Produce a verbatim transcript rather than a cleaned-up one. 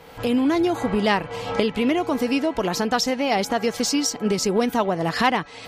En un año jubilar, el primero concedido por la Santa Sede a esta diócesis de Sigüenza-Guadalajara,